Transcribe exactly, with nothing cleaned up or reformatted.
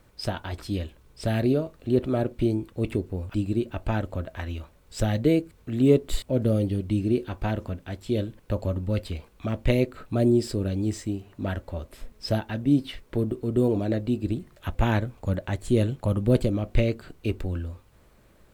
Saa achiel. Saa ariyo, liet mar piny ochopo digri apar kod ariyo. Saa adek, liet odonjo digri apar kod achiel to kod boche mapek manyiso ranyisi mar koth. Saa abich, pod odong' mana digri apar kod achiel kod boche mapek e polo.